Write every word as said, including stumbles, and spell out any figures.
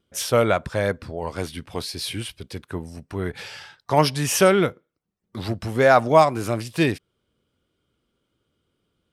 Seul après pour le reste du processus, peut-être que vous pouvez quand je dis seul, vous pouvez avoir des invités.